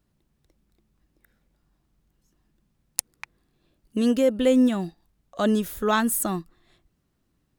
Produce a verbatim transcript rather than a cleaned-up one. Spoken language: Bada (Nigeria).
Ninge blényo ɔ́nifluencer